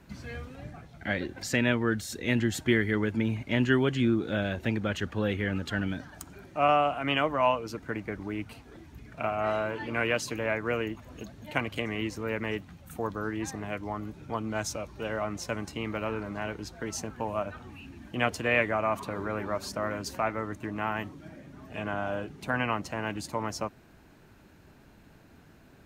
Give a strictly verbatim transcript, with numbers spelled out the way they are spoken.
All right, Saint Edward's Andrew Spear here with me. Andrew, what do you uh, think about your play here in the tournament? Uh, I mean, overall, it was a pretty good week. Uh, you know, yesterday I really, it kind of came easily. I made four birdies and I had one one mess up there on seventeen, but other than that, it was pretty simple. Uh, you know, today I got off to a really rough start. I was five over through nine, and uh, turning on ten, I just told myself